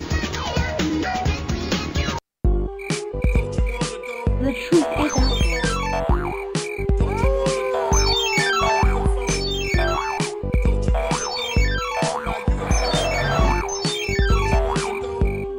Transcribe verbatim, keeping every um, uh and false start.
The truth is out there.